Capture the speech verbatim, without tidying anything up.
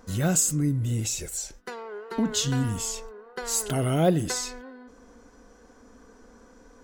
ясный месяц. Учились, старались.